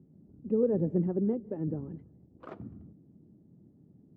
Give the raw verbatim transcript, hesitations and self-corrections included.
Dora doesn't have a neckband on.